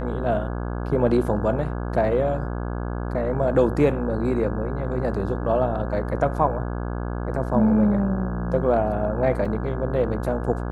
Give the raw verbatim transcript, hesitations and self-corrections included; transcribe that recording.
Nghĩ là khi mà đi phỏng vấn ấy, cái cái mà đầu tiên mà ghi điểm với nhà, với nhà tuyển dụng đó là cái cái tác phong ấy, cái tác phong của mình ấy. Tức là ngay cả những cái vấn đề về trang phục